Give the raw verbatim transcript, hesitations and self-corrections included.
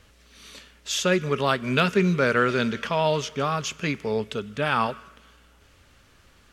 Satan would like nothing better than to cause God's people to doubt